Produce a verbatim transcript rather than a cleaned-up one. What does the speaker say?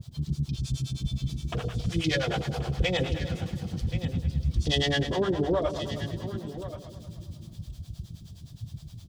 the uh, and, and, and going rough.